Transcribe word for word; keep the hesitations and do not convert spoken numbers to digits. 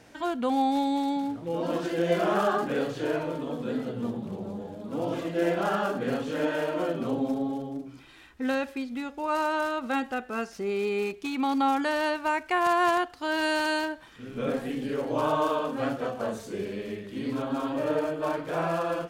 Redon. Longitera, bergère, non, non, Longitera, bergère, non. Le fils du roi vint à passer, qui m'en enlève à quatre. Le fils du roi vint à passer, qui m'en enlève à quatre.